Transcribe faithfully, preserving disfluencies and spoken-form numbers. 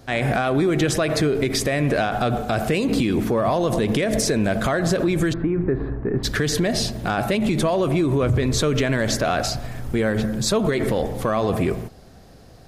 Uh, we would just like to extend a, a, a thank you for all of the gifts and the cards that we've received this, this Christmas. Uh, thank you to all of you who have been so generous to us. We are so grateful for all of you.